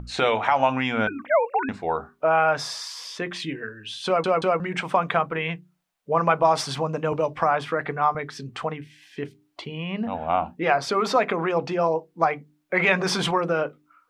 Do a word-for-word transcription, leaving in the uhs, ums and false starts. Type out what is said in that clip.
So how long were you in for? Uh, six years. So I, so I have a mutual fund company. One of my bosses won the Nobel Prize for Economics in twenty fifteen. Oh, wow. Yeah, so it was like a real deal. Like, again, this is where the